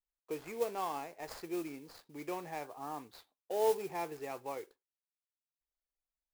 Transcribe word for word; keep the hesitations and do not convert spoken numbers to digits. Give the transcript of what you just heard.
Because you and I, as civilians, we don't have arms. All we have is our vote.